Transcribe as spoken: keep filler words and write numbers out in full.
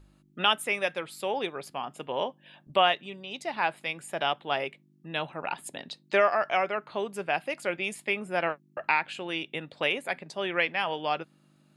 I'm not saying that they're solely responsible, but you need to have things set up like no harassment. There are are there codes of ethics? Are these things that are actually in place? I can tell you right now, a lot of